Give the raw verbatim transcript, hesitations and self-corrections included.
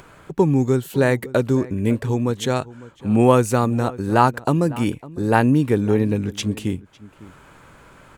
ꯑꯇꯣꯞꯄ ꯃꯨꯘꯜ ꯐ꯭ꯂꯦꯒ ꯑꯗꯨ ꯅꯤꯡꯊꯧꯃꯆꯥ ꯃꯨꯑꯥꯖꯖꯝꯅ ꯂꯥꯈ ꯑꯃꯒꯤ ꯂꯥꯟꯃꯤꯒ ꯂꯣꯏꯅꯅ ꯂꯨꯆꯤꯡꯈꯤ꯫